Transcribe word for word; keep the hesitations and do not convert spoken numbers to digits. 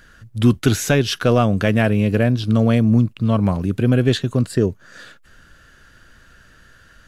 do terceiro escalão ganharem a grandes não é muito normal. E a primeira vez que aconteceu